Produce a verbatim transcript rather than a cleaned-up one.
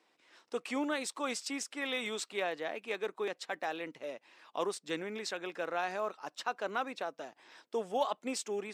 तो क्यों ना इसको इस चीज के लिए यूज किया जाए कि अगर कोई अच्छा टैलेंट है और उस जेन्युइनली स्ट्रगल कर रहा है और अच्छा करना भी चाहता है, तो वो अपनी स्टोरी